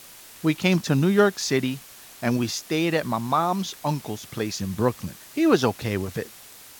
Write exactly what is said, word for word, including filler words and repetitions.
We came to New York City and we stayed at my mom's uncle's place in Brooklyn. He was okay with it.